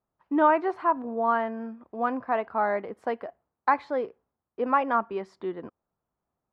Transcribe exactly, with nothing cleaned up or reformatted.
No, I just have one one credit card. It's like actually it might not be a student.